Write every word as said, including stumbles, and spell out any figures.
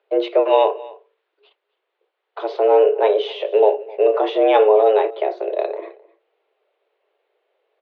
建築も重ならないし、もう昔には戻らない気がするんだよね。